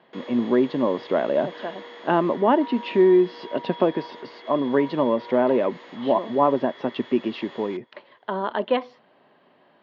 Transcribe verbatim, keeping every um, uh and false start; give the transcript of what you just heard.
in regional Australia. That's right. Um, why did you choose to focus on regional Australia? Why, sure. why was that such a big issue for you? Uh, I guess